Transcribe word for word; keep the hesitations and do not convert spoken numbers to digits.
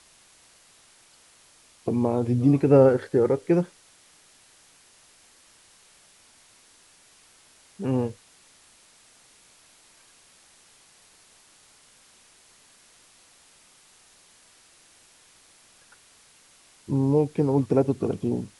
طب ما تديني كده اختيارات كده. امم ممكن اقول تلاتة وتلاتين.